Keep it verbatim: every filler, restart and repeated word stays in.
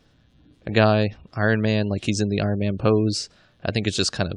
a guy, Iron Man, like he's in the Iron Man pose. I think it's just kind of